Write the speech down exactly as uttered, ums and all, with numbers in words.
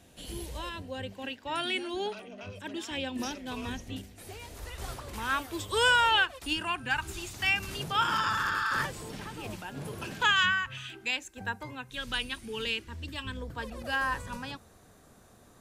Wah, gua recall-recallin lu. Aduh, sayang banget gak mati. Mampus. Wah, hero dark system nih, bos. Ya dibantu. Guys, kita tuh nge-kill banyak boleh, tapi jangan lupa juga sama yang